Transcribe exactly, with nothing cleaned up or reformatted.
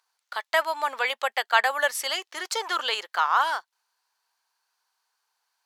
கட்டபொம்மன் வழிபட்ட கடவுளர் சிலை திருச்செந்தூர்ல இருக்கா?